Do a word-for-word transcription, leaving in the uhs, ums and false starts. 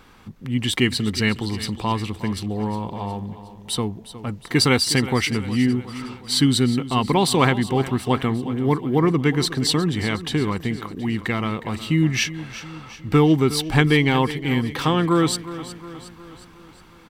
You just gave some examples of some positive things, Laura. Um, so I guess I'd ask the same question of you, Susan, uh, but also I have you both reflect on what what are the biggest concerns you have, too. I think we've got a, a huge bill that's pending out in Congress.